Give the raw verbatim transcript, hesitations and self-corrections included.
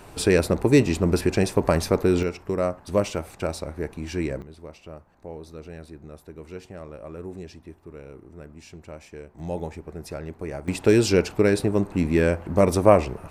Chcę jasno powiedzieć, no bezpieczeństwo państwa to jest rzecz, która, zwłaszcza w czasach, w jakich żyjemy, zwłaszcza po zdarzeniach z jedenastego września, ale, ale również i tych, które w najbliższym czasie mogą się potencjalnie pojawić, to jest rzecz, która jest niewątpliwie bardzo ważna.